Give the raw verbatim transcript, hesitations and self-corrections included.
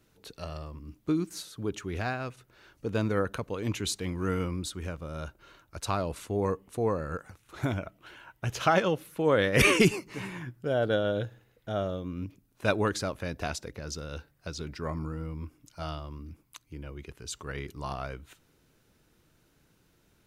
um, booths, which we have, but then there are a couple of interesting rooms. We have a, a tile for, for a tile foyer that uh, um, that works out fantastic as a as a drum room. Um, you know, we get this great live